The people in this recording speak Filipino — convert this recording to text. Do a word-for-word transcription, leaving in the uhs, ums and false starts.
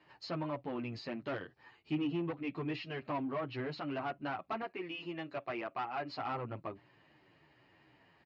sa mga polling center. Hinihimok ni Commissioner Tom Rogers ang lahat na panatilihin ng kapayapaan sa araw ng pag